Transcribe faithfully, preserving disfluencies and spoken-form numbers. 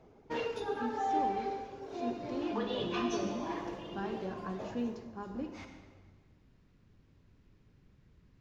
If so, should they be used by the untrained public?